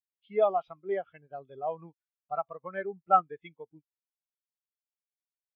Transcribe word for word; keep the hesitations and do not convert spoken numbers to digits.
dirigía a la Asamblea General de la ONU para proponer un plan de cinco puntos